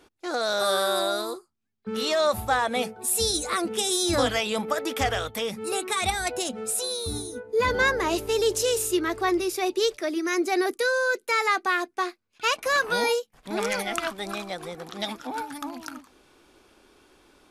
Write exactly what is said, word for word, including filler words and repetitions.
Oh. Io ho fame. Sì, anche io. Vorrei un po' di carote. Le carote, sì. La mamma è felicissima quando i suoi piccoli mangiano tutta la pappa. Ecco a voi.